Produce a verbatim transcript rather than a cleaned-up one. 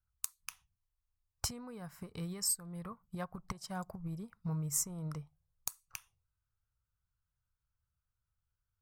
Ttiimu yaffe ey'essomero yakutte kyakubiri mu misinde.